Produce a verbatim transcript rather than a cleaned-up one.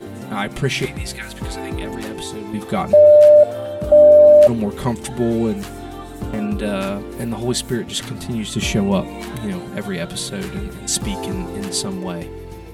I appreciate these guys because I think every episode we've gotten a little more comfortable, and and uh, and the Holy Spirit just continues to show up, you know, every episode and, and speak in, in some way.